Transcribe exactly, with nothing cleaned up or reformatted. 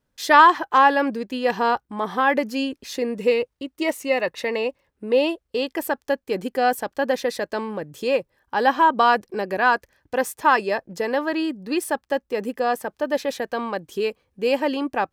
शाह् आलम् द्वितीयः महाडजी शिन्धे इत्यस्य रक्षणे मे एकसप्तत्यधिक सप्तदशशतं मध्ये अलाहाबाद् नगरात् प्रस्थाय जनवरी द्विसप्तत्यधिक सप्तदशशतं मध्ये देहलीं प्राप्तवान्।